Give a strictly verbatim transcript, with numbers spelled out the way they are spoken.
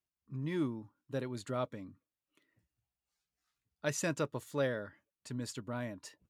knew that it was dropping, I sent up a flare to Mister Bryant.